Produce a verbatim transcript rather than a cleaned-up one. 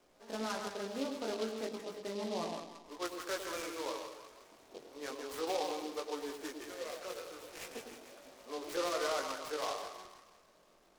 тринадцять разів перевищує допустиму норму. Вы хоть скачивали живот? Нет, не в живом, но не в такой степени. Ну, вчера реально, вчера.